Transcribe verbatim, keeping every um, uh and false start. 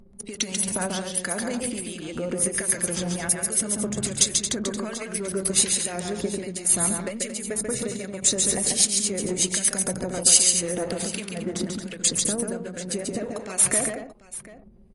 bezpieczeństwa, że w każdej chwili jego ryzyka zagrożenia, samopoczucia czy czegokolwiek złego, co się zdarzy, kiedy będzie sam, będzie bezpośrednio poprzez naciśnięcie guzika skontaktować się z ratownikiem medycznym, który przez całą dobę będzie tę opaskę